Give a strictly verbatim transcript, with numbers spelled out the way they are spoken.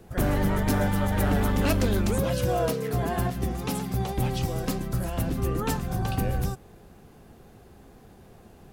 Watch what Crabbit. Watch what Crabbit. Who cares?